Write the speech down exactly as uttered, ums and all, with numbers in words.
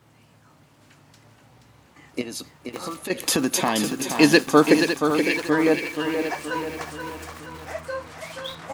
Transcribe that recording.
It is perfect to the time. Is it perfect? Is it perfect? Period.